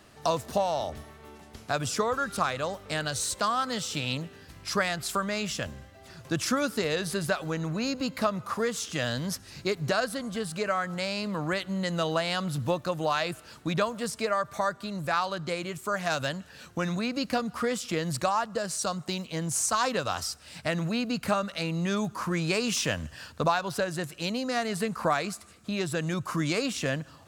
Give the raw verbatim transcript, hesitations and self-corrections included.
of Paul have a shorter title, An Astonishing Transformation. The truth is, is that when we become Christians, it doesn't just get our name written in the Lamb's Book of Life. We don't just get our parking validated for heaven. When we become Christians, God does something inside of us, and we become a new creation. The Bible says, if any man is in Christ, he is a new creation.